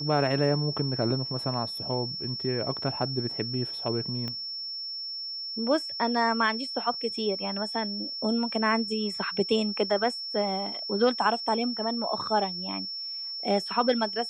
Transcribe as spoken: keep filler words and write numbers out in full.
بقى العيلة ممكن نكلمك مثلا على الصحاب، انت اكتر حد بتحبيه في صحابك مين؟ بص، انا ما عنديش صحاب كتير، يعني مثلا قول ممكن عندي صاحبتين كده بس، آه، ودول اتعرفت عليهم كمان مؤخرا يعني. آه، صحاب المدرسة